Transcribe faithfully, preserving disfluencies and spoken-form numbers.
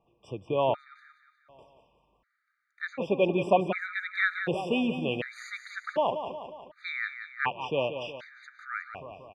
to God. There's also going to be something this evening at church.